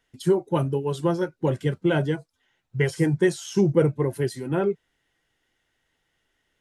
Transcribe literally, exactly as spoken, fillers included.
De hecho, cuando vos vas a cualquier playa, ves gente súper profesional